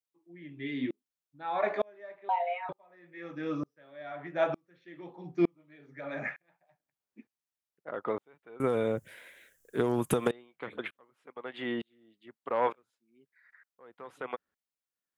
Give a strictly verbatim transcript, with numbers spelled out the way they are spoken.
o e-mail. Na hora que eu olhei aquilo, eu falei, meu Deus do céu, a vida adulta chegou com tudo mesmo, galera. Ah, com certeza. Eu também, questão de semana de, de, de prova, assim, ou então semana